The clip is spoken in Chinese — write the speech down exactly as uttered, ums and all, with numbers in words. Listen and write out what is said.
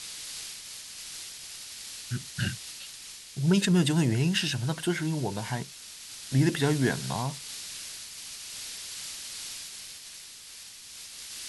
我们一直没有结婚的原因是什么？那不就是因为我们还离得比较远吗？